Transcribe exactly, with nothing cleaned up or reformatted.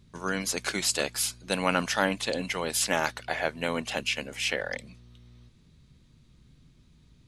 room's acoustics, then when I'm trying to enjoy a snack I have no intention of sharing.